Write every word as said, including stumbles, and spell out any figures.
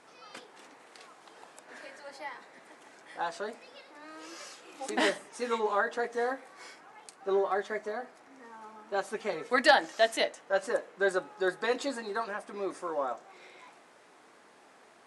可以坐下。Ashley? See the see the little arch right there? The little arch right there? No. That's the cave. We're done. That's it. That's it. There's a there's benches and you don't have to move for a while.